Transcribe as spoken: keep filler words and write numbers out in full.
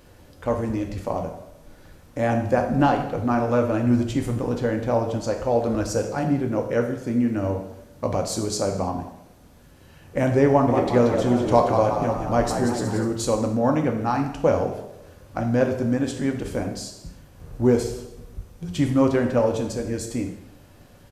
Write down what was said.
covering the Intifada. And that night of nine eleven, I knew the chief of military intelligence. I called him and I said, I need to know everything you know about suicide bombing. And they wanted to get together too to talk about, you know, my experience in Beirut. So on the morning of nine twelve, I met at the Ministry of Defense with the chief of military intelligence and his team.